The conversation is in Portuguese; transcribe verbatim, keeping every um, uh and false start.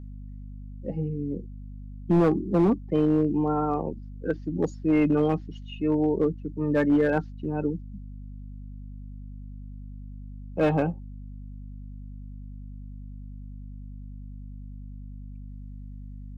É, não, eu não tenho uma... Se você não assistiu, eu te recomendaria assistir Naruto. Aham.